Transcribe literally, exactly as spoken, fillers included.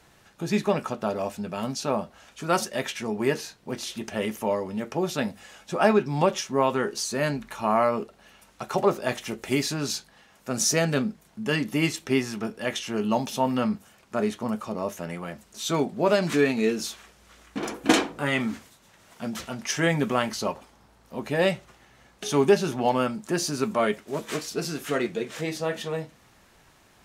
because he's going to cut that off in the bandsaw. So that's extra weight which you pay for when you're posting. So I would much rather send Carl a couple of extra pieces than send him the, these pieces with extra lumps on them that he's going to cut off anyway. So what I'm doing is I'm I'm I'm truing the blanks up. Okay, so this is one of them. This is about what? What's this is a fairly big piece actually.